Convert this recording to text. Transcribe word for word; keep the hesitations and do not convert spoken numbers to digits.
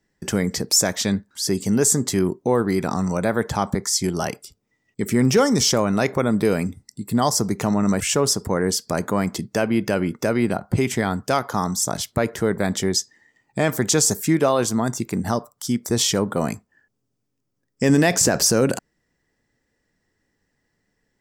the Touring Tips section so you can listen to or read on whatever topics you like. If you're enjoying the show and like what I'm doing, you can also become one of my show supporters by going to w w w dot patreon dot com slash bike tour adventures, and for just a few dollars a month you can help keep this show going. In the next episode,